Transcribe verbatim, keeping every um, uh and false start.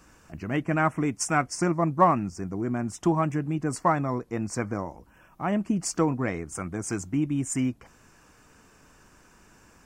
And Jamaican athletes snatched silver and bronze in the women's two hundred meters final in Seville. I am Keith Stonegraves, and this is B B C